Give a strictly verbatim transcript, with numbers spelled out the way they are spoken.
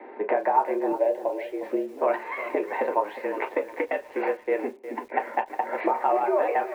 Eine Gagarin in den Weltraum schießen oder in den Weltraum schießen klingt jetzt ein bisschen. Aber ja,